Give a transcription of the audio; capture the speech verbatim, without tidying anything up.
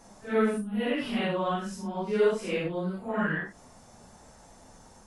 There was a lighted candle on a small deal table in the corner.